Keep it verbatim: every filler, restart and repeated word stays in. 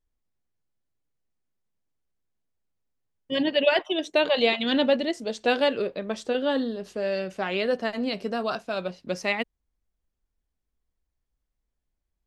انا دلوقتي بشتغل يعني، وانا بدرس بشتغل بشتغل في في عيادة تانية كده، واقفة بس- بساعد.